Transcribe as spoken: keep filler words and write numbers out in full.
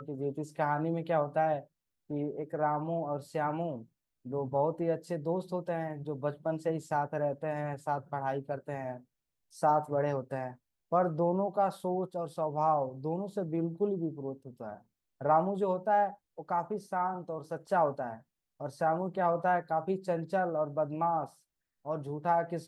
कि इस कहानी में क्या होता है कि एक रामू और श्यामू जो बहुत ही अच्छे दोस्त होते हैं, जो बचपन से ही साथ रहते हैं, साथ पढ़ाई करते हैं, साथ बड़े होते हैं, पर दोनों का सोच और स्वभाव दोनों से बिल्कुल ही विपरीत होता है। रामू जो होता है वो काफी शांत और सच्चा होता है, और श्यामू क्या होता है काफी चंचल और बदमाश और झूठा किस